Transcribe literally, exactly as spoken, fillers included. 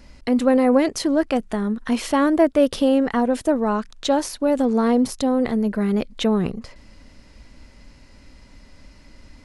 And when I went to look at them, I found that they came out of the rock just where the limestone and the granite joined.